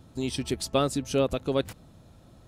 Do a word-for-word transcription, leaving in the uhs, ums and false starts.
Zniszczyć ekspansję, przeatakować